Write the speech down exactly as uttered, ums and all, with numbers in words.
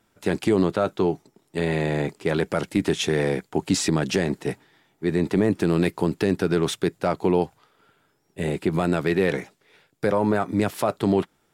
Anch'io ho notato eh, che alle partite c'è pochissima gente, evidentemente non è contenta dello spettacolo eh, che vanno a vedere, però mi ha, mi ha fatto molto